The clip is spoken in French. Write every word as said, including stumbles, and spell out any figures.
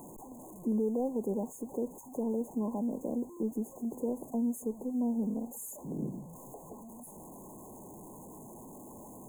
Il est l'œuvre de l'architecte Carlos Mora Nadal et du sculpteur Aniceto Marinas.